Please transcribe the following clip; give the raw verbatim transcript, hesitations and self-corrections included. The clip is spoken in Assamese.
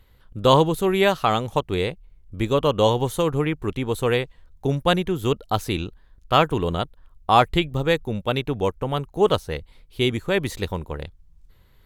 দহ বছৰীয়া সাৰাংশটোৱে বিগত দহ বছৰ ধৰি প্ৰতি বছৰে কোম্পানীটো য'ত আছিল তাৰ তুলনাত আৰ্থিকভাৱে কোম্পানীটো বৰ্তমান ক'ত আছে সেই বিষয়ে বিশ্লেষণ কৰে।